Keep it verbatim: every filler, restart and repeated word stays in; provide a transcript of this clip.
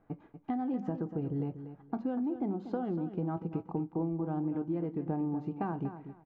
E analizzato quelle. Naturalmente non sono i miei noti che compongono la melodia dei tuoi brani musicali,